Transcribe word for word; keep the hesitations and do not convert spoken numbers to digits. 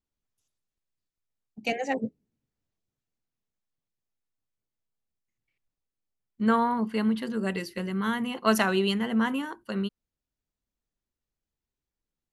¿Tienes algún- No, fui a muchos lugares, fui a Alemania, o sea, viví en Alemania, fue mi